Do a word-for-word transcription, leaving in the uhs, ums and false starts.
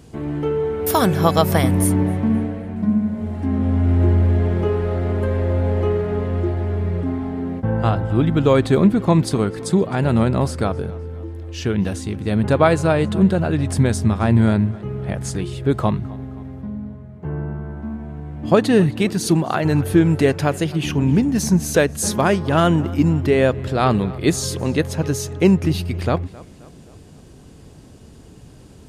Von Horrorfans. Hallo liebe Leute und willkommen zurück zu einer neuen Ausgabe. Schön, dass ihr wieder mit dabei seid und an alle, die zum ersten Mal reinhören, herzlich willkommen. Heute geht es um einen Film, der tatsächlich schon mindestens seit zwei Jahren in der Planung ist und jetzt hat es endlich geklappt.